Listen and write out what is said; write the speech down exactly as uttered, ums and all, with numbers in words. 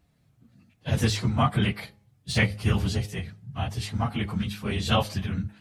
Het is gemakkelijk, zeg ik heel voorzichtig, maar het is gemakkelijk om iets voor jezelf te doen